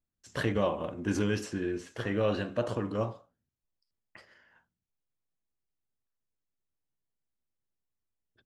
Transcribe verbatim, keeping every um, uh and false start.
C'est très gore, hein. Désolé, c'est c'est très gore. J'aime pas trop le gore.